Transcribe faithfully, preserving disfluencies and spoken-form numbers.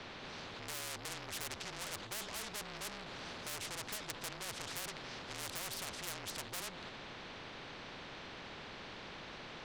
من المشاركين واقبال ايضا من شركاء للتنميه في الخارج اللي يتوسع فيها مستقبلا.